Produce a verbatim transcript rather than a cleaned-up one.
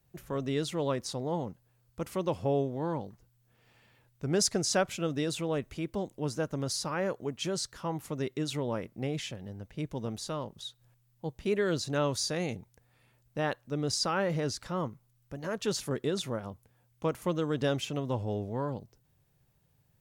for the Israelites alone, but for the whole world. The misconception of the Israelite people was that the Messiah would just come for the Israelite nation and the people themselves. Well, Peter is now saying that the Messiah has come, but not just for Israel, but for the redemption of the whole world.